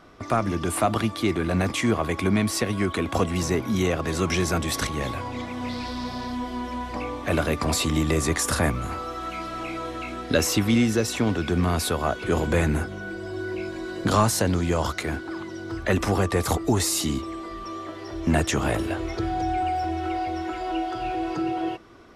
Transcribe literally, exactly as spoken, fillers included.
Capable de fabriquer de la nature avec le même sérieux qu'elle produisait hier des objets industriels. Elle réconcilie les extrêmes. La civilisation de demain sera urbaine. Grâce à New York, elle pourrait être aussi naturelle.